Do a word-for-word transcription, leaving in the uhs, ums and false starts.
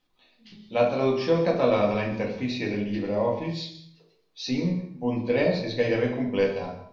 La traducció al català de la interfície de LibreOffice cinc punt tres és gairebé completa.